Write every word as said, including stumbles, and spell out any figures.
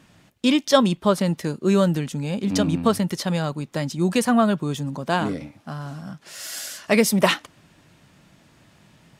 일 점 이 퍼센트 의원들 중에 일 점 이 퍼센트 음. 참여하고 있다. 이제 요게 상황을 보여주는 거다. 예. 아, 알겠습니다.